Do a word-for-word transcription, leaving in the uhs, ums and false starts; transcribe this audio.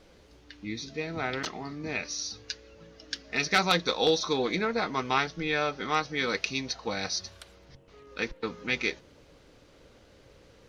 Use the damn ladder on this. And it's got like the old school, you know what that reminds me of? It reminds me of like King's Quest. Like to make it